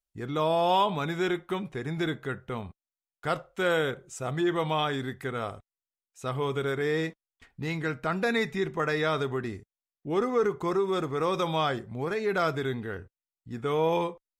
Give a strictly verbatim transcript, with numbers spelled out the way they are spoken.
எல்லா மனிதருக்கும் தெரிந்திருக்கட்டும், கர்த்தர் சமீபமாயிருக்கிறார். சகோதரரே, நீங்கள் தண்டனை தீர்ப்படையாதபடி ஒருவருக்கொருவர் விரோதமாய் முறையிடாதிருங்கள். இதோ